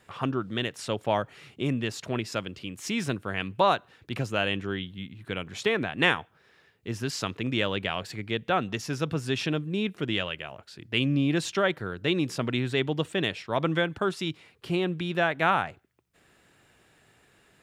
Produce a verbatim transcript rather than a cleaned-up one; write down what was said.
one hundred minutes so far in this twenty seventeen season for him. But because of that injury, you, you could understand that. Now, is this something the L A Galaxy could get done? This is a position of need for the L A Galaxy. They need a striker. They need somebody who's able to finish. Robin Van Persie can be that guy.